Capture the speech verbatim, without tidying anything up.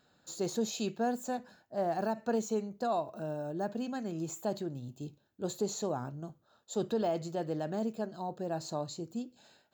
Stesso Shippers eh, rappresentò eh, la prima negli Stati Uniti lo stesso anno, sotto l'egida dell'American Opera Society,